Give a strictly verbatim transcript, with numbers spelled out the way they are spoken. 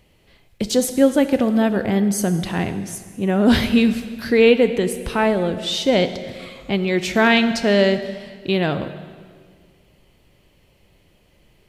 it just feels like it'll never end sometimes. You know, you've created this pile of shit and you're trying to, you know,